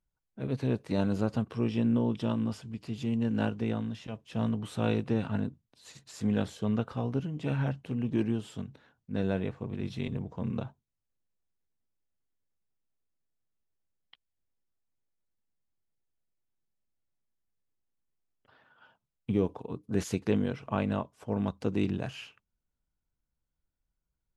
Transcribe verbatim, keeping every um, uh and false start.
Evet, evet, yani zaten projenin ne olacağını, nasıl biteceğini, nerede yanlış yapacağını bu sayede hani si- simülasyonda kaldırınca her türlü görüyorsun neler yapabileceğini bu konuda. Yok, o desteklemiyor. Aynı formatta değiller.